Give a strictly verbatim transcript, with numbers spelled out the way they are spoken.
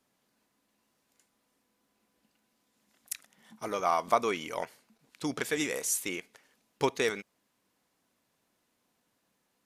Allora, vado io. Tu preferiresti poter